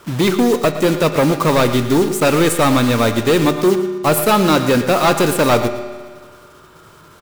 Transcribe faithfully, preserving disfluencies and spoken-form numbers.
ಬಿಹು ಅತ್ಯಂತ ಪ್ರಮುಖವಾಗಿದ್ದು ಸರ್ವೇ ಸಾಮಾನ್ಯವಾಗಿದೆ ಮತ್ತು ಅಸ್ಸಾಂನಾದ್ಯಂತ ಆಚರಿಸಲಾಗುತ್ತದೆ.